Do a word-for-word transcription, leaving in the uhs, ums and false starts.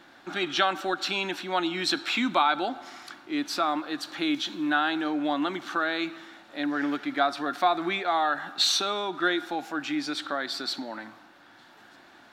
With me to John fourteen, if you want to use a pew Bible, it's um, it's page nine oh one. Let me pray, and we're going to look at God's word. Father, we are so grateful for Jesus Christ this morning.